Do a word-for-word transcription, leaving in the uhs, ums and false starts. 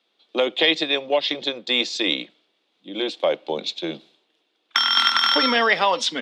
Located in Washington, D C You lose five points too. Queen Mary Howard Smith.